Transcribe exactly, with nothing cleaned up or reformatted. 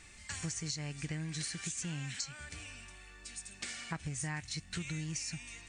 você já é grande o suficiente. Apesar de tudo isso,